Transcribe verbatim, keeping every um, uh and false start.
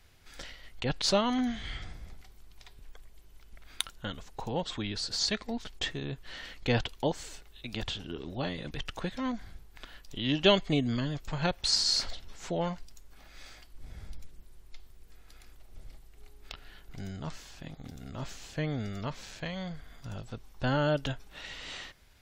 get some. And of course we use the sickle to get off, get away a bit quicker. You don't need many, perhaps four. Nothing, nothing, nothing. I have a bad